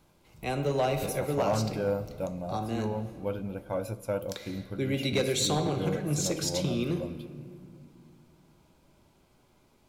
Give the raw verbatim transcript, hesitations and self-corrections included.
and the life everlasting. Amen. We read together Psalm one hundred sixteen.